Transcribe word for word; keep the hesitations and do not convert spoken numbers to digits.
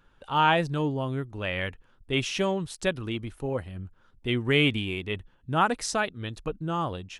The eyes no longer glared. They shone steadily before him. They radiated, not excitement, but knowledge.